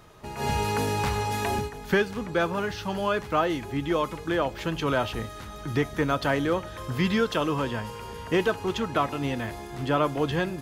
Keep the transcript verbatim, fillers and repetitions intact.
Facebook ব্যবহারের সময় প্রায় ভিডিও অটোপ্লে অপশন চলে আসে, দেখতে না চাইলেও ভিডিও চালু হয়ে যায়। এটা প্রচুর ডাটা নিয়ে নেয়। যারা বোঝেন